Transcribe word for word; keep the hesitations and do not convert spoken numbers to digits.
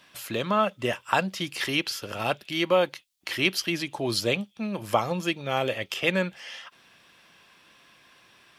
Flemmer, der Antikrebs-Ratgeber, Krebsrisiko senken, Warnsignale erkennen.